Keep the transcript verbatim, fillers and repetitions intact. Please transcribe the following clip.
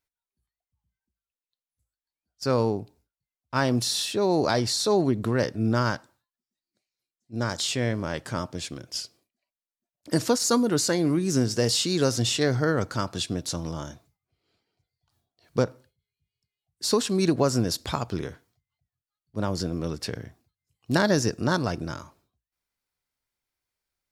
So I'm so I so regret not not sharing my accomplishments. And for some of the same reasons that she doesn't share her accomplishments online. But social media wasn't as popular when I was in the military. Not as it, not like now.